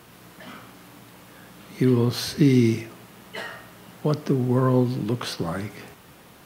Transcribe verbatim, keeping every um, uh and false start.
you will see what the world looks like